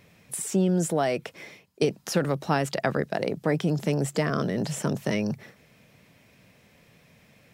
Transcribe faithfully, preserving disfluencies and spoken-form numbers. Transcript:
It seems like it sort of applies to everybody, breaking things down into something